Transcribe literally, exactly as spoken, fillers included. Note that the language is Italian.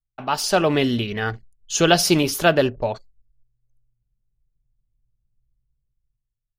La Bassa Lomellina, sulla sinistra del Po.